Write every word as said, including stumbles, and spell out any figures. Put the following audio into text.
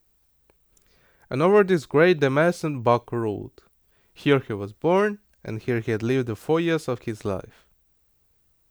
And over this grate the mason Buck ruled. Here he was born, and here he had lived the four years of his life.